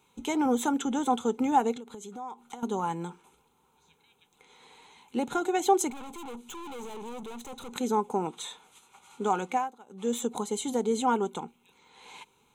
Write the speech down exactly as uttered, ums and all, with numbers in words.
que nous nous sommes tous deux entretenus avec le président Erdogan. Les préoccupations de sécurité de tous les alliés doivent être prises en compte dans le cadre de ce processus d'adhésion à l'OTAN.